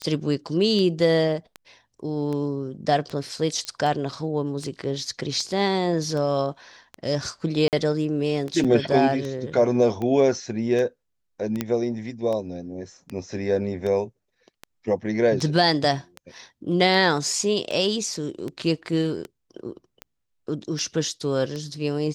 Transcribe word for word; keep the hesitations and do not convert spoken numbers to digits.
distribuir comida, o dar panfletos, tocar na rua músicas de cristãs ou eh, recolher alimentos Sim, para mas quando dar. disse eh, tocar na rua seria a nível individual, não é? Não é- não seria a nível própria De igreja. banda. Não, sim, é isso. O que é que o- o- os pastores deviam